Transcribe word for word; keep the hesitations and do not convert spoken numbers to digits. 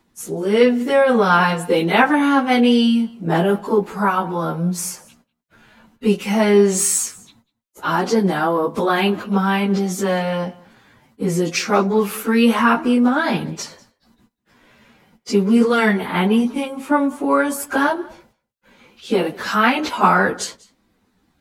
live their lives. They never have any medical problems because, I don't know, a blank mind is a is a trouble-free, happy mind. Did we learn anything from Forrest Gump? He had a kind heart.